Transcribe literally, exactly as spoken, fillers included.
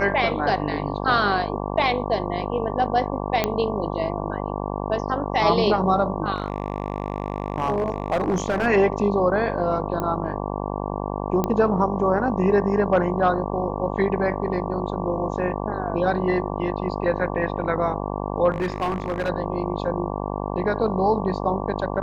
spend करना है, हाँ स्पेंड करना है कि मतलब बस स्पेंडिंग हो जाए हमारी, बस हम पहले हमारा हाँ हाँ तो, और उससे ना एक चीज और है, क्या नाम है, क्योंकि जब हम जो है ना धीरे धीरे बढ़ेंगे आगे को, और फीडबैक भी लेंगे उनसे लोगों से, हाँ, यार ये ये चीज कैसा टेस्ट लगा, और डिस्काउंट्स वगैरह देंगे इनिशियली, ठीक है, तो लोग डिस्काउंट के चक्कर